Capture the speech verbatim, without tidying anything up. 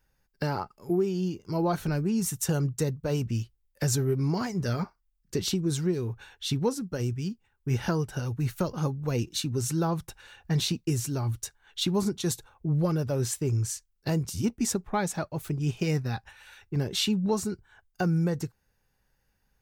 Now, we, my wife and I, we use the term dead baby as a reminder that she was real. She was a baby. We held her. We felt her weight. She was loved, and she is loved. She wasn't just one of those things. And you'd be surprised how often you hear that. You know, she wasn't a medical